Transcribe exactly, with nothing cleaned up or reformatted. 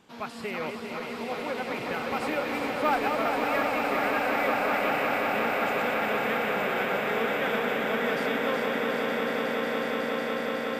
Paseo, como fue la pista, paseo triunfal para Julián Guille.